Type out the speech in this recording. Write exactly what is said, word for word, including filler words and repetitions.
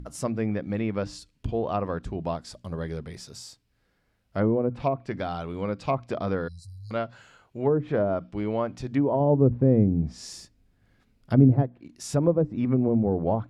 That's something that many of us pull out of our toolbox on a regular basis. Right, we want to talk to God. We want to talk to others. We want to worship. We want to do all the things. I mean, heck, some of us, even when we're walking,